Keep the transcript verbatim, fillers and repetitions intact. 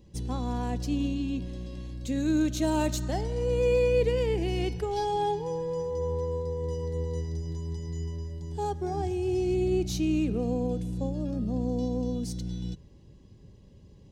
Party to church they did go. The bride she rode foremost.